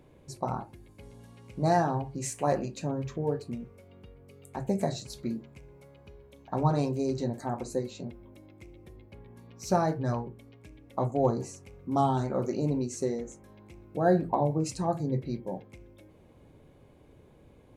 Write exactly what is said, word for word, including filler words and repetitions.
spot. Now he's slightly turned towards me. I think I should speak. I want to engage in a conversation. Side note, a voice, mine or the enemy, says, "Why are you always talking to people?"